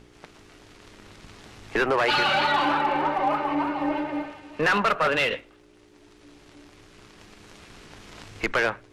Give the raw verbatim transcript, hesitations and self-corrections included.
ഇതൊന്ന് വായിക്കും. നമ്പർ പതിനേഴ്. ഇപ്പോഴോ?